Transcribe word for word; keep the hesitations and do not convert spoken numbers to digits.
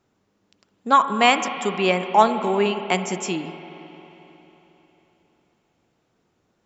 not meant to be an ongoing entity.